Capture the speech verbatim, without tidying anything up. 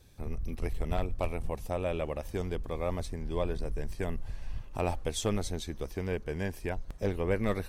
regional para reforzar la elaboración de programas individuales de atención a las personas en situación de dependencia, el Gobierno regional